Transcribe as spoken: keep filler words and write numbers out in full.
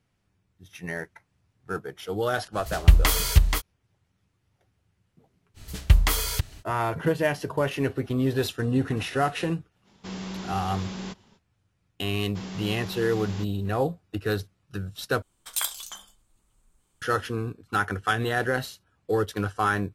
is generic verbiage. So we'll ask about that one, Bill. Uh, Chris asked the question if we can use this for new construction. Um, and the answer would be no, because the step construction, it's not going to find the address, or it's going to find